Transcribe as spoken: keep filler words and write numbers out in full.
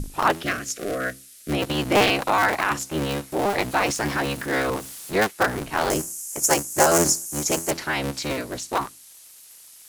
podcast, or maybe they are asking you for advice on how you grew your firm, Kelly. It's like those, you take the time to respond.